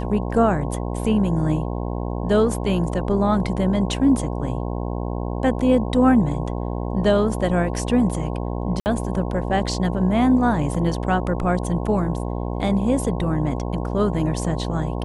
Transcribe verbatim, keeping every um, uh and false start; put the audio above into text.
regards, seemingly, those things that belong to them intrinsically. But the adornment, those that are extrinsic, just as the perfection of a man lies in his proper parts and forms, and his adornment and clothing are such like.